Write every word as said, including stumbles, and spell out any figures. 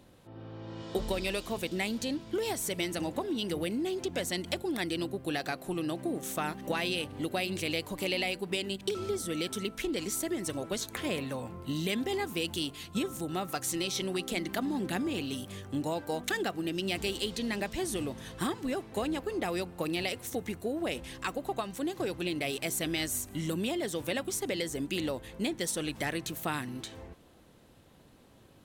Ugonyo lwe-COVID nineteen luyasebenza ngokomyinge we-ninety percent ekunqandeni ukugula kakhulu nokufa, kwaye lukwayindlela ekhokhelela ekubeni ilizwe lethu liphinde lisebenze ngokwesiqhelo. Le mpelaveki yiVuma Vaccination Weekend kaMongameli. Ngoko xa ngaba uneminyaka eyi-eighteen nangaphezulu, hamba uyogonya kwindawo yokugonyela ekufuphi kuwe. Akukho kwamfuneko yokulinda i-S M S. Lo myalezo uvela kwiSebe lezeMpilo ne-The Solidarity Fund.